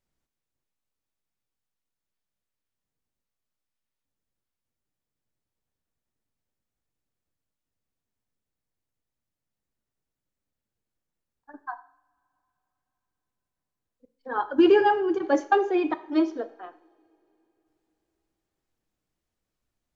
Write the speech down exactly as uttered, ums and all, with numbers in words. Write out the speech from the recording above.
अच्छा, video game मुझे बचपन से ही टाइम वेस्ट लगता है।